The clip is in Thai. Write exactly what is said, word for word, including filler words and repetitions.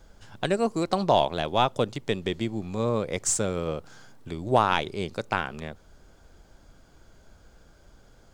อันนี้ก็คือต้องบอกแหละว่าคนที่เป็น Baby Boomer X หรือ Y เองก็ตามเนี่ย